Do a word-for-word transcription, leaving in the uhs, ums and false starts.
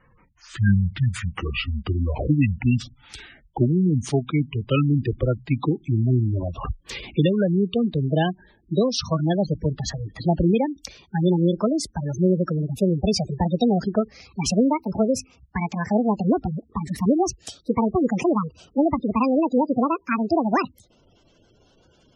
científicas entre la juventud con un enfoque totalmente práctico y muy innovador. El Aula Newton tendrá dos jornadas de puertas abiertas. La primera, mañana miércoles, para los medios de comunicación y empresas del Parque Tecnológico. La segunda, el jueves, para trabajadores de la Tecnópolis, para sus familias y para el público en general, donde participarán en una actividad titulada Aventura de Volar.